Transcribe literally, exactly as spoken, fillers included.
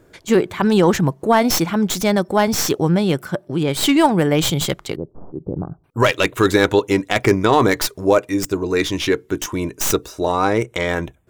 就是他们有什么关系，他们之间的关系，我们也可也是用 relationship 这个词，对吗？ Right, like for example, in economics, what is the relationship between supply and